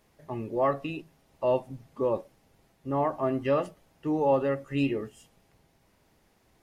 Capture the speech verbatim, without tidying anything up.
unworthy of God, nor unjust to other creatures.